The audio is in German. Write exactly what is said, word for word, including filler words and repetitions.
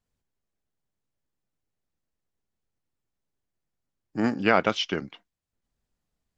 Hm, ja, das stimmt.